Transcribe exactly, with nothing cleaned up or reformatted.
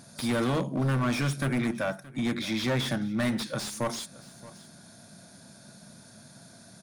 Guiador una major estabilitat i exigeixen menys esforç